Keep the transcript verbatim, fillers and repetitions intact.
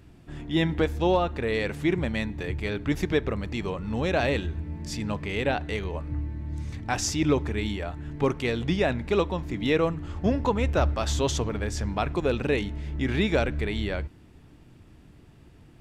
y empezó a creer firmemente que el príncipe prometido no era él, sino que era Egon. Así lo creía, porque el día en que lo concibieron, un cometa pasó sobre el desembarco del rey y Rhaegar creía